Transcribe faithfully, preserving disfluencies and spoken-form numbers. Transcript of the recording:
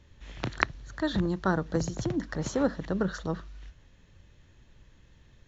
скажи мне пару позитивных красивых и добрых слов